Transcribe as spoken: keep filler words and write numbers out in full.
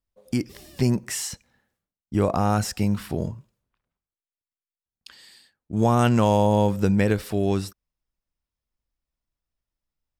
it thinks you're asking for. One of the metaphors